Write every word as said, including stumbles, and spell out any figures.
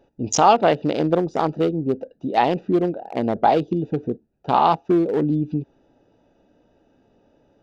In zahlreichen Änderungsanträgen wird die Einführung einer Beihilfe für Tafeloliven